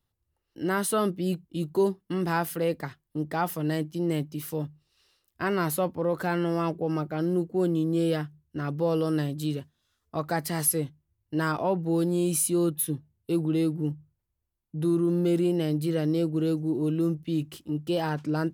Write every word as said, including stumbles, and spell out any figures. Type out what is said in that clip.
n'asọmpi iko mba Afrịka nke afọ nineteen ninety-four. A na-asọpụrụ Kanu Nwankwo maka nnukwu onyinye ya na bọọlụ Naịjirịa, ọkachasị na ọ bụ onye isi otu egwuregwu duru mmeri Naịjirịa n'egwuregwu Olimpik nke Atlanta